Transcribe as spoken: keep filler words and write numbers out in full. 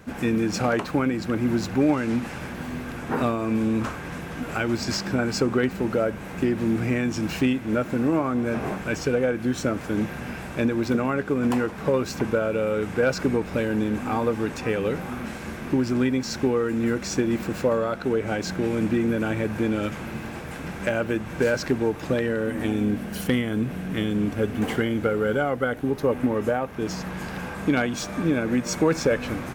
in his high twenties when he was born. Um, I was just kind of so grateful God gave him hands and feet and nothing wrong that I said, I got to do something. And there was an article in the New York Post about a basketball player named Oliver Taylor, who was a leading scorer in New York City for Far Rockaway High School. And being that I had been a avid basketball player and fan and had been trained by Red Auerbach, and we'll talk more about this, you know, I used, you know, I read the sports section.